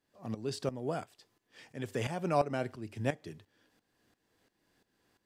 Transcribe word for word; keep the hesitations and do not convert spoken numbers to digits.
on a list on the left. And if they haven't automatically connected,